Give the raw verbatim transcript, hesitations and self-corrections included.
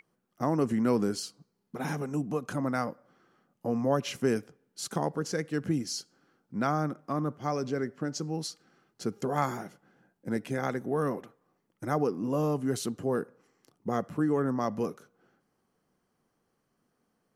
I don't know if you know this, but I have a new book coming out on March fifth. It's called Protect Your Peace, Non-Unapologetic Principles to Thrive in a Chaotic World. And I would love your support by pre-ordering my book.